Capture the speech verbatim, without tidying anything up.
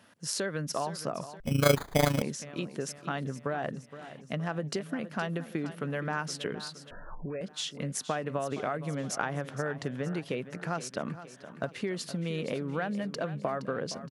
The servants also, in most families, eat this kind of bread, and have a different kind of food from their masters, which, in spite of all the arguments I have heard to vindicate the custom, appears to me a remnant of barbarism.